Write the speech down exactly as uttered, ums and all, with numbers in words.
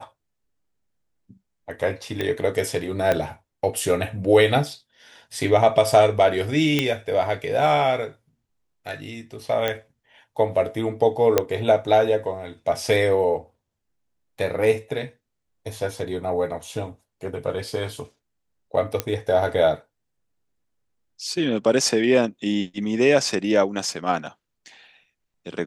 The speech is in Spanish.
Acá en Chile yo creo que sería una de las opciones buenas. Si vas a pasar varios días, te vas a quedar allí, tú sabes, compartir un poco lo que es la playa con el paseo terrestre, esa sería una buena opción. ¿Qué te parece eso? ¿Cuántos días te vas a quedar? Sí, me parece bien. Y, y mi idea sería una semana.